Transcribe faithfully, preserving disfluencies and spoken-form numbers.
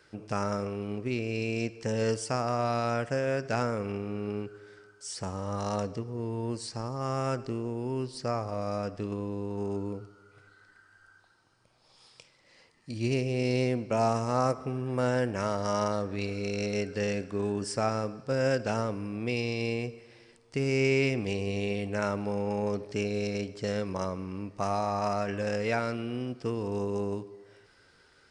Tang vita saradang sadhu sadhu sadhu Ye brahmana veda gu sabba dhamme te me namo te jamam palayantu